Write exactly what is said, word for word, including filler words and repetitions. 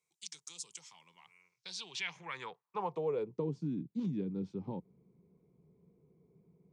一个歌手就好了嘛。嗯、但是我现在忽然有那么多人都是艺人的时候，